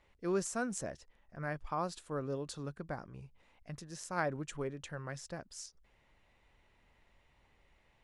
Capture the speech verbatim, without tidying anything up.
It was sunset, and I paused for a little to look about me and to decide which way to turn my steps.